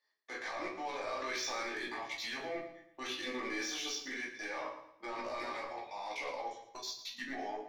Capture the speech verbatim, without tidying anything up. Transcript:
Bekannt wurde er durch seine Inhaftierung durch indonesisches Militär während einer Reportage auf Osttimor.